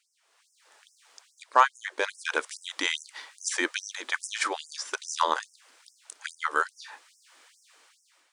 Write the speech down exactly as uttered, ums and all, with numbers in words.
The primary benefit of three D is the ability to visualize the design. However,